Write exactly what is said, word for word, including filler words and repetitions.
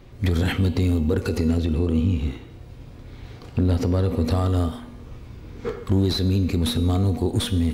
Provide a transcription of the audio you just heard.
जो रहमतें और बरकतें नाजिल हो रही हैं, अल्लाह तबारक व तआला रूए ज़मीन के मुसलमानों को उसमें